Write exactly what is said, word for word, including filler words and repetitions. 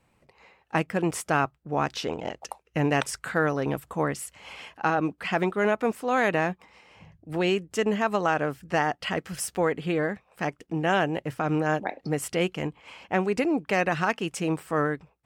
I couldn't stop watching it. And that's curling, of course. Um, having grown up in Florida, we didn't have a lot of that type of sport here. In fact, none, if I'm not right. mistaken. And we didn't get a hockey team for